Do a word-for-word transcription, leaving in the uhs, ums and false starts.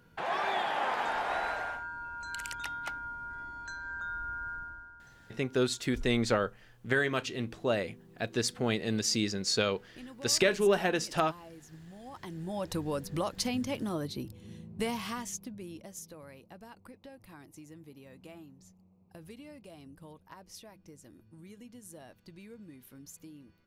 I think those two things are very much in play at this point in the season. So the schedule ahead is tough. More and more towards blockchain technology, there has to be a story about cryptocurrencies and video games. A video game called Abstractism really deserved to be removed from Steam.